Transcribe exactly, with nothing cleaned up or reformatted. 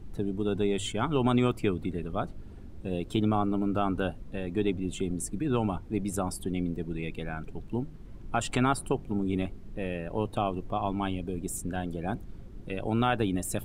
tabii burada yaşayan Romaniot Yahudileri var. E, kelime anlamından da e, görebileceğimiz gibi Roma ve Bizans döneminde buraya gelen toplum. Aşkenaz toplumu yine e, Orta Avrupa, Almanya bölgesinden gelen. E, onlar da yine Sef